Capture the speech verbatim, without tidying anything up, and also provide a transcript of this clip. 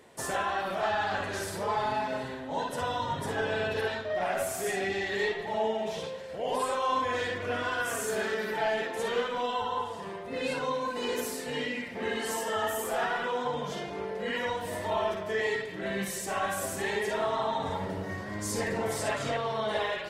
Ça va le soir, on tente de passer l'éponge, on s'en met plein ses vêtements, puis on essuie, plus ça s'allonge, plus on frotte et plus ça s'étend. C'est pour ça qu'il y en a